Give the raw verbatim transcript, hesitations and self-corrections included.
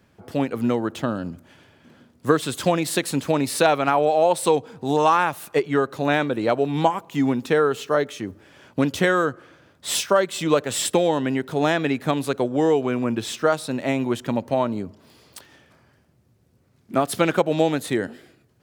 point of no return. Verses twenty-six and twenty-seven, I will also laugh at your calamity. I will mock you when terror strikes you. When terror strikes you like a storm and your calamity comes like a whirlwind, when distress and anguish come upon you. Now let's spend a couple moments here.